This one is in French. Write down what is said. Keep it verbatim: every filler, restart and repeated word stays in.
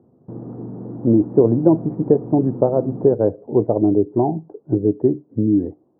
Mais sur l'identification du paradis terrestre au jardin des plantes, j'étais muet.